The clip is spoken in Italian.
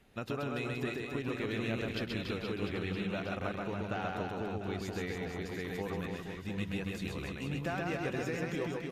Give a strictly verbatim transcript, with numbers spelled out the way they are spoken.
Naturalmente quello che veniva percepito è quello che veniva raccontato con queste, queste forme di mediazione. In Italia, per esempio,